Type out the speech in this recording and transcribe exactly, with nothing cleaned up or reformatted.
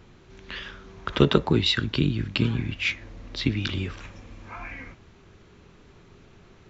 кто такой сергей евгеньевич цивильев?